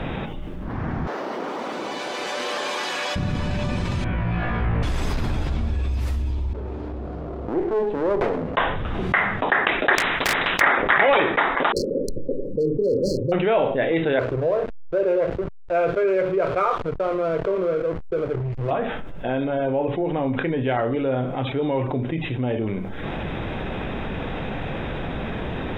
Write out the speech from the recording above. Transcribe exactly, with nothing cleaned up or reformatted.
Research Robin. Mooi! Dankjewel. Ja, eerste reactie mooi. Tweede reactie. Uh, tweede reactie, ja gaaf. We staan uh, komende week ook vertellen even live. En uh, we hadden voorgenomen begin dit jaar, we willen aan zoveel mogelijk competities meedoen.